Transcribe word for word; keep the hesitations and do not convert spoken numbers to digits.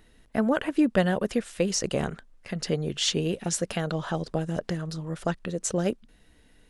"And what have you been at with your face again?" continued she, as the candle held by that damsel reflected its light.